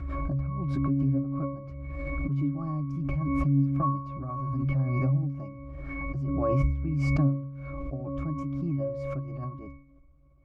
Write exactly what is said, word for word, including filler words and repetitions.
and holds a good deal of equipment, which is why I decant things from it rather than carry the whole thing, as it weighs three stone or twenty kilos fully loaded.